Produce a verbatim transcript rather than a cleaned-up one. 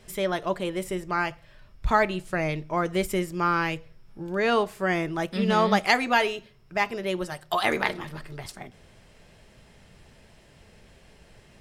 say like, okay, this is my party friend or this is my real friend. Like, you mm-hmm. know, like everybody back in the day was like, oh, everybody's my fucking best friend.